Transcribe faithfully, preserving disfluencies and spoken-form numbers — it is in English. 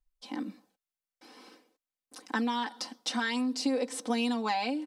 him. I'm not trying to explain away